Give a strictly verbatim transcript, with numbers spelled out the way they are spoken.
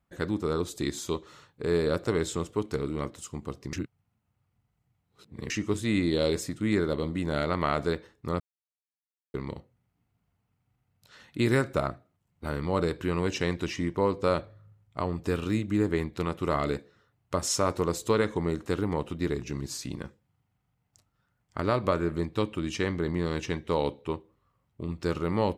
caduta dallo stesso eh, attraverso uno sportello di un altro scompartimento. Riuscì così a restituire la bambina alla madre, non la fermò. In realtà, la memoria del primo Novecento ci riporta a un terribile evento naturale, passato alla storia come il terremoto di Reggio Messina. All'alba del ventotto dicembre millenovecentootto, un terremoto